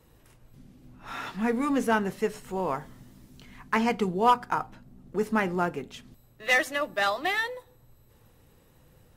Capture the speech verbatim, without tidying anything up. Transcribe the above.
My room is on the fifth floor. I had to walk up with my luggage. There's no bellman?